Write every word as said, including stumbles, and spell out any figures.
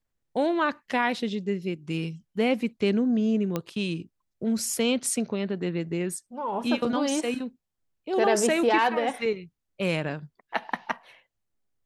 Uma caixa de D V D deve ter, no mínimo, aqui, uns cento e cinquenta D V Ds. Nossa, E eu tudo não sei isso. o, eu Você não era sei o que viciada, é? fazer. Era.